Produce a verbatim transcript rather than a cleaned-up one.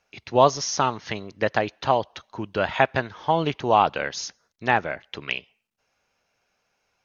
It was something that I thought could happen only to others, never to me.